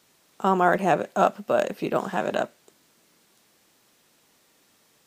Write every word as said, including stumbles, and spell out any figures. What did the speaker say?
Um, I already have it up, but if you don't have it up,